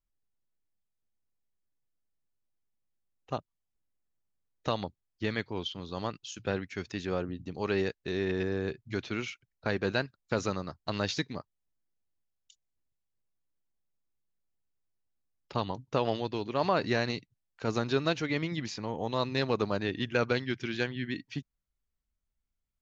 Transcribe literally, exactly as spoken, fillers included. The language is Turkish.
Ta- tamam. Yemek olsun o zaman. Süper bir köfteci var bildiğim. Oraya eee, götürür. Kaybeden kazanana. Anlaştık mı? Tamam. Tamam o da olur ama yani kazanacağından çok emin gibisin. O- Onu anlayamadım. Hani illa ben götüreceğim gibi bir fik-